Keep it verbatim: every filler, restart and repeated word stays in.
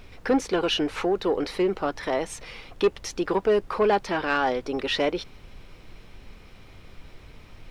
künstlerischen Foto- und Filmporträts gibt die Gruppe Kollateral dem Geschädigten